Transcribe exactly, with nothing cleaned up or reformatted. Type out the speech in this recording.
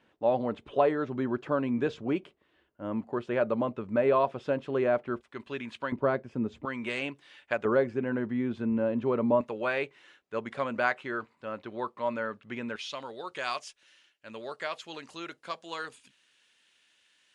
Longhorns players will be returning this week. Um, of course, they had the month of May off, essentially, after completing spring practice in the spring game, had their exit interviews, and uh, enjoyed a month away. They'll be coming back here uh, to work on their, to begin their summer workouts, and the workouts will include a couple of